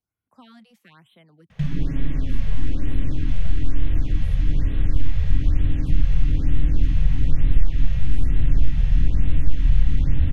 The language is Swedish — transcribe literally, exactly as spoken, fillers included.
quality fashion with